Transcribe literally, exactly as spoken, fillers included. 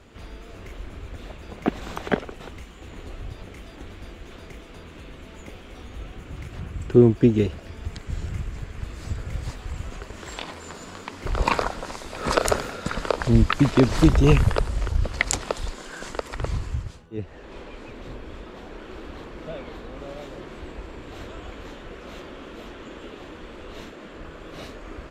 Thôi pin gì pin gì pin gì